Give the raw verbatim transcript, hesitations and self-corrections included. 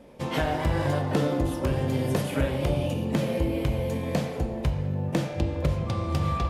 happens when it's raining.